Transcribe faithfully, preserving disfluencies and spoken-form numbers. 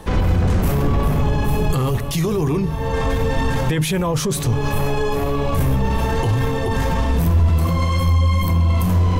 কি হলো অরুণ? দেবসেনা অসুস্থ।